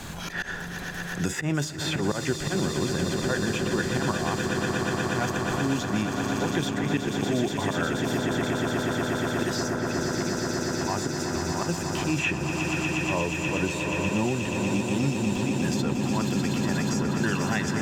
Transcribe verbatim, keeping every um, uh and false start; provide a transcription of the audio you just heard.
The famous Sir Roger Penrose and his partner Stuart Hammeroff have proposed the orchestrated O R. This posits a modification of what is known to be the incompleteness of quantum mechanics that underlies